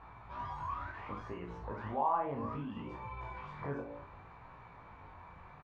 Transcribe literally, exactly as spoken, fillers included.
let's see, it's, it's Y and B, because